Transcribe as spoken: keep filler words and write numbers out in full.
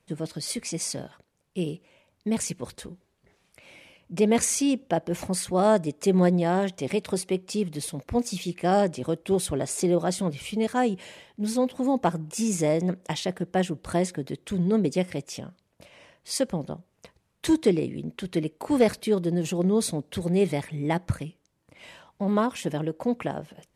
de votre successeur. Et merci pour tout. Des merci, Pape François, des témoignages, des rétrospectives de son pontificat, des retours sur la célébration des funérailles, nous en trouvons par dizaines à chaque page ou presque de tous nos médias chrétiens. Cependant, toutes les unes, toutes les couvertures de nos journaux sont tournées vers l'après. On marche vers le conclave,